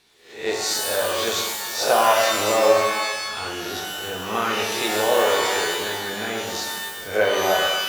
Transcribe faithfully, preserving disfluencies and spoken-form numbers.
It's uh, just starts low and a minor key or and then remains very low.